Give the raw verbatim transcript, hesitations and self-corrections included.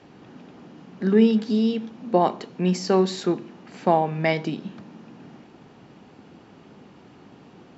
Luigi bought Miso Soup For Madie